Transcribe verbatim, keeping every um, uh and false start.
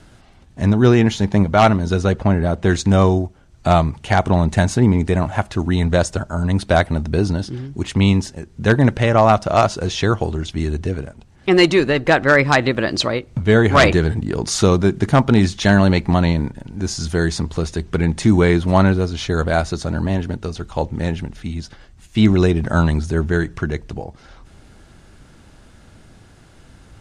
And the really interesting thing about them is, as I pointed out, there's no um, capital intensity, meaning they don't have to reinvest their earnings back into the business, mm-hmm. which means they're going to pay it all out to us as shareholders via the dividend. And they do. They've got very high dividends, right? Very high right. dividend yields. So the, the companies generally make money, and this is very simplistic, but in two ways. One is as a share of assets under management. Those are called management fees. Fee-related earnings, they're very predictable.